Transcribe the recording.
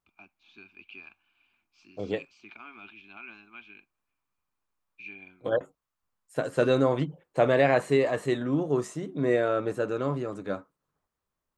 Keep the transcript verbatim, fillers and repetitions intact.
à tout ça. Fait que c'est okay. quand même original. Honnêtement, je... je... Ouais, ça, ça donne envie. Ça m'a l'air assez, assez lourd aussi, mais, euh, mais ça donne envie en tout cas.